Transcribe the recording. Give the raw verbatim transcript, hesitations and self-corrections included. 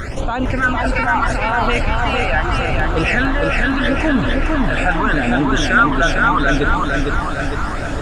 طبعا كنا معنا كنا هيك يعني الحل الحل الحكومة الحل وين عند الشعب ولا عند